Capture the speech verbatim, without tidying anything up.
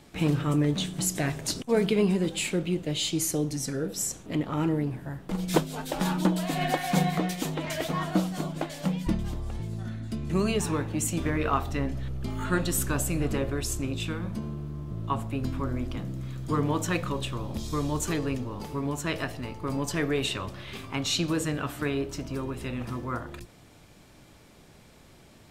Paying homage, respect. We're giving her the tribute that she so deserves and honoring her. Julia's work you see very often, her discussing the diverse nature of being Puerto Rican. We're multicultural, we're multilingual, we're multi-ethnic, we're multiracial, and she wasn't afraid to deal with it in her work.